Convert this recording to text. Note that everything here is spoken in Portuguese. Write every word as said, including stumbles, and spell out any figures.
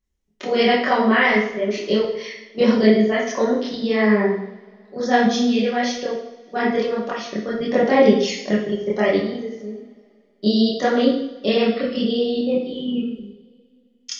Poeira acalmasse, eu me organizasse como que ia usar o dinheiro, eu acho que eu guardaria uma parte para poder ir para Paris, para conhecer Paris, assim. E também é o que eu queria ir, ir